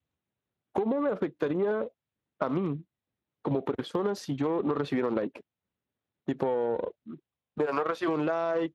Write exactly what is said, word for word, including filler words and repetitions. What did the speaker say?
¿cómo me afectaría a mí como persona si yo no recibiera un like? Tipo, mira, no recibo un like,